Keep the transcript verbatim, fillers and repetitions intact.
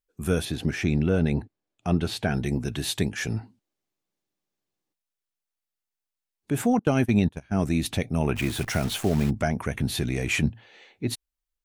versus machine learning, understanding the distinction. Before diving into how these technologies are transforming bank reconciliation, it's